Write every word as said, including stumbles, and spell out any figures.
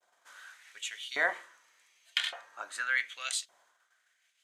which are here. Auxiliary plus.